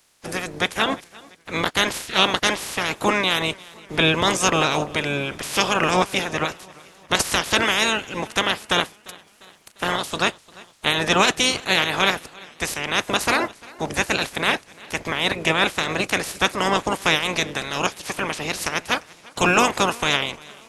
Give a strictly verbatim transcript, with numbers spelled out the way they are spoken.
ديفيد بيكهام ما كانش اه ما كانش هيكون يعني بالمنظر اللي- او بال- بالشهرة اللي هو فيها دلوقتي، بس عشان معايير المجتمع اختلفت. فاهم اقصد ايه؟ يعني دلوقتي يعني هقولها في التسعينات مثلا وبداية الالفينات كانت معايير الجمال في امريكا للستات ان هم يكونوا رفيعين جدا. لو رحت تشوف المشاهير ساعتها كلهم كانوا رفيعين.